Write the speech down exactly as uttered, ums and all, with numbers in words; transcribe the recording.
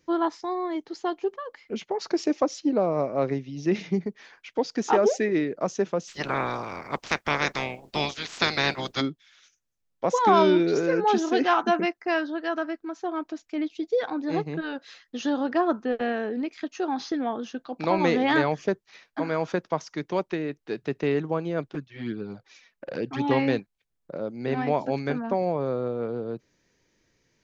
relations et tout ça du bac. Je pense que c'est facile à, à réviser. Je pense que c'est Ah bon? assez, assez facile à, à préparer dans, dans une semaine ou deux. Parce que, Waouh, tu sais, euh, moi, tu je sais, regarde avec, euh, je regarde avec ma soeur un peu ce qu'elle étudie. On dirait Mhm. que je regarde euh, une écriture en chinois. Je Non, comprends mais, mais rien. en fait, non, mais en fait, parce que toi, tu t'étais éloigné un peu du, euh, euh, du Ouais, domaine. Euh, mais ouais, moi, en même exactement. temps, euh,